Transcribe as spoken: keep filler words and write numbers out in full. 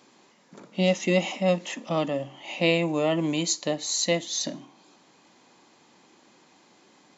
If you have to order, he will miss the season.